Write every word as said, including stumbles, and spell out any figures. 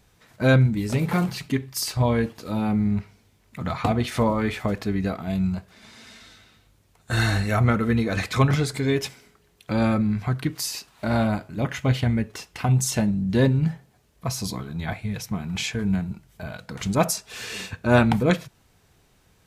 Ähm, wie ihr sehen könnt, gibt es heute, ähm, oder habe ich für euch heute wieder ein, äh, ja, mehr oder weniger elektronisches Gerät. Ähm, heute gibt es äh, Lautsprecher mit tanzenden, was das soll denn? Ja, hier erstmal einen schönen äh, deutschen Satz. Ähm, beleuchtet